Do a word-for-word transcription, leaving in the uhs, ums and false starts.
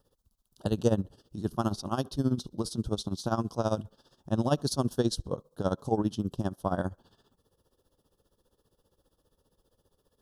And again, you can find us on iTunes, listen to us on SoundCloud, and like us on Facebook, uh, Coal Region Campfire.